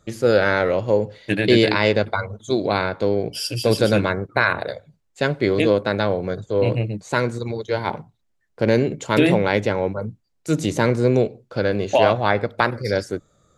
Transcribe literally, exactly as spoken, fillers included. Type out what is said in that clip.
色啊，然后 对对对对，A I 的帮助啊，都是是都是是，真的蛮大的。像比如因为说，单单我们说嗯哼哼，上字幕就好，可能传统对，来讲，我们自己上字幕，可能你需要哇，花一个半天的时间。